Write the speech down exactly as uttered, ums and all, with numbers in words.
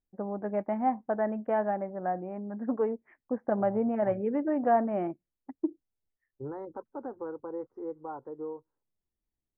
तो वो तो कहते हैं पता नहीं क्या गाने चला दिए इनमें, तो कोई कुछ समझ ही नहीं आ रहा, ये भी कोई गाने हैं? नहीं, पता पता है, पर पर एक एक बात है जो